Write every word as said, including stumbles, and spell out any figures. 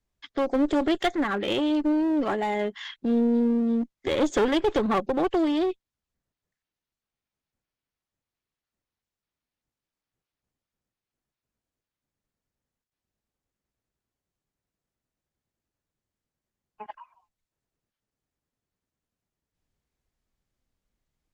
Tôi cũng chưa biết cách nào để, gọi là, ừm, để xử lý cái trường hợp của bố tôi ấy.